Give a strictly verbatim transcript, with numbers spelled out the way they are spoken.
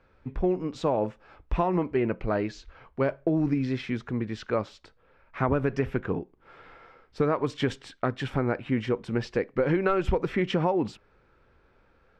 importance of Parliament being a place where all these issues can be discussed, however difficult. So that was just, I just found that hugely optimistic. But who knows what the future holds?